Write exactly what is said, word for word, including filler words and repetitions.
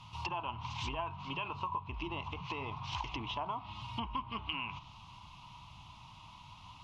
Mirá, mirá los ojos que tiene este, este villano.